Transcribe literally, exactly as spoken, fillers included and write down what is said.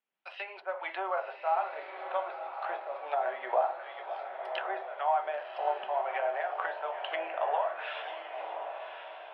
The things that we do at the start of this, obviously Chris doesn't know who you are. Chris and I met a long time ago now. Chris helped me a lot.